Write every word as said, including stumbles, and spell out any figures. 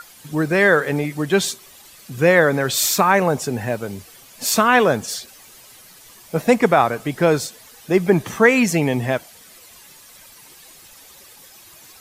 we're there and he, we're just there and there's silence in heaven. Silence. Now think about it, because they've been praising in heaven.